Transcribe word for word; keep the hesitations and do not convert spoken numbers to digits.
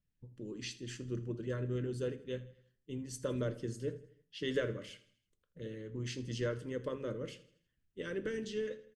Bu işte şudur budur. Yani böyle özellikle Hindistan merkezli şeyler var. E, bu işin ticaretini yapanlar var. Yani bence